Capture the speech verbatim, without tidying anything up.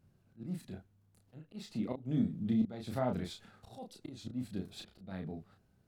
liefde. En is die ook nu, die bij zijn vader is. God is liefde, zegt de Bijbel.